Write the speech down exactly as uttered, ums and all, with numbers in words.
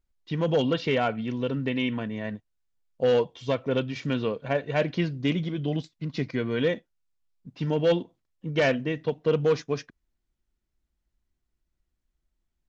T-Mobile'la şey abi, yılların deneyim hani yani. O tuzaklara düşmez o. Her- herkes deli gibi dolu spin çekiyor böyle. T-Mobile geldi, topları boş boş